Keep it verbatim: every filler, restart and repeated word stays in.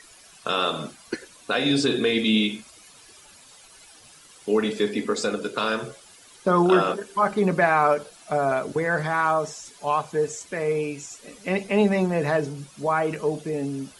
Um, I use it maybe forty, fifty percent of the time. So we're, um, we're talking about uh, warehouse, office space, any, anything that has wide open